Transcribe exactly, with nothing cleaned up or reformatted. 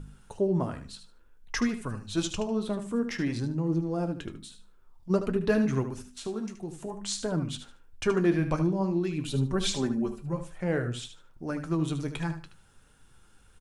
Coal mines. Tree ferns as tall as our fir trees in northern latitudes. Lepidodendra with cylindrical forked stems, terminated by long leaves and bristling with rough hairs like those of the cactus.